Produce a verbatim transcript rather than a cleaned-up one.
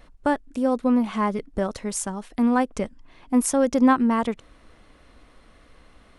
But the old woman had it built herself and liked it, and so it did not matter.